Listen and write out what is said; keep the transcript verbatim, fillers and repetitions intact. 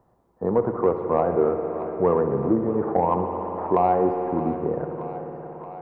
A motocross rider wearing a blue uniform flies through the air.